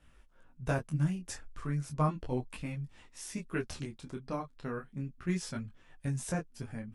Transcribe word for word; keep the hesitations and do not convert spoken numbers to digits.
That night, Prince Bumpo came secretly to the doctor in prison and said to him,